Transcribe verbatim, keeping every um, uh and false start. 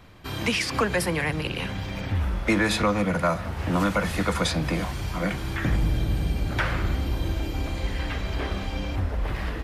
Disculpe, señora Emilia. Pídeselo de verdad. No me pareció que fue sentido. A ver.